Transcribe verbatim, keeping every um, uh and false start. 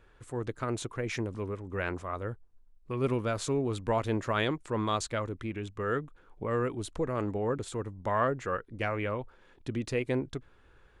for the consecration of the little grandfather. The little vessel was brought in triumph from Moscow to Petersburg, where it was put on board a sort of barge or gallio to be taken to